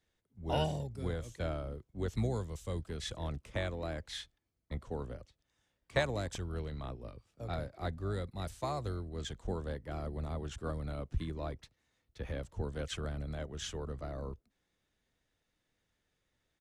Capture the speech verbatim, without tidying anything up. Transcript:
with, oh, good. with, okay. uh, with more of a focus on Cadillacs and Corvettes. Cadillacs are really my love. Okay. I, I grew up, my father was a Corvette guy when I was growing up. He liked to have Corvettes around, and that was sort of our